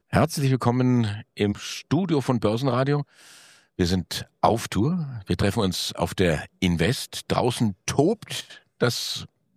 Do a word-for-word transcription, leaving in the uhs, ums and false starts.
Herzlich willkommen im Studio von Börsenradio. Wir sind auf Tour. Wir treffen uns auf der Invest. Draußen tobt das